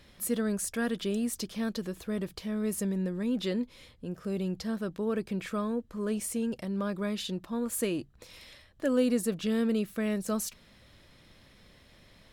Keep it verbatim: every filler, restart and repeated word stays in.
Considering strategies to counter the threat of terrorism in the region, including tougher border control, policing and migration policy. The leaders of Germany, France, Austria